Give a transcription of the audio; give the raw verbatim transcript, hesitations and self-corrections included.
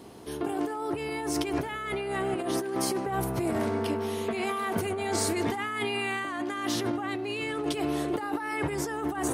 Про долгие скитания я жду тебя в пенке, и это не свидание, а наши поминки. Давай без опасности.